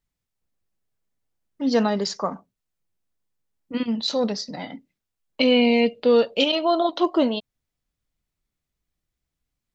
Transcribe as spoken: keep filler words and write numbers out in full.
いいじゃないですか。うん、そうですね。えーっと、英語の特に